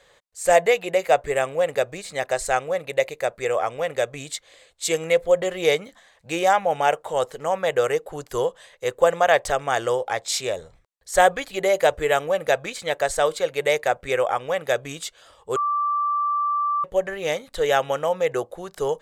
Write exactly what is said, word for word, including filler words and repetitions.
Saa adek gi dakika piero ang'wen gabich nyaka saa ang'wen gi dakika piero ang'wen gabich, chieng' ne pod rieny gi yamo mar koth nomedore kutho e kwan mar atamalo achiel. Saa abich gi dakika piero ang'wen gabich nyaka saa auchiel gi dakika piero ang'wen gabich, pod rieny to yamo nomedo kutho